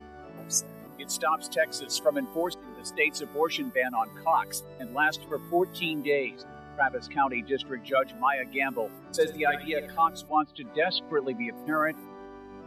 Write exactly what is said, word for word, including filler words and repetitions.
It stops Texas from enforcing the state's abortion ban on Cox and lasts for fourteen days. Travis County District Judge Maya Gamble says the idea Cox wants to desperately be a parent